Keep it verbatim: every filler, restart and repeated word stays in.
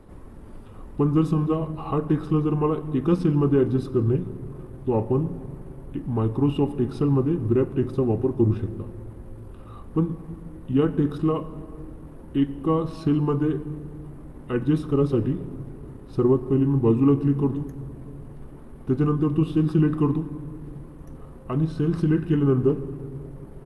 पण जर समजा हा टेक्स्टला जर मला एका सेलमध्ये ॲडजस्ट करणे, तो आपण मायक्रोसॉफ्ट एक्सेलमध्ये ग्रॅब टेक्स्टचा वापर करू शकता. पण या टेक्स्टला एका सेलमध्ये ॲडजस्ट करायसाठी सर्वात पहिले मी बाजूला क्लिक करतो. त्याच्यानंतर तो सेल सिलेक्ट करतो आणि सेल सिलेक्ट केल्यानंतर